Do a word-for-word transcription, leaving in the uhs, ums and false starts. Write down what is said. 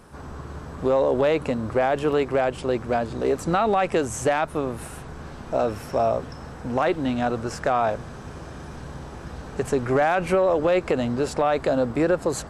will awaken gradually, gradually, gradually. It's not like a zap of, of uh, lightning out of the sky. It's a gradual awakening, just like on a beautiful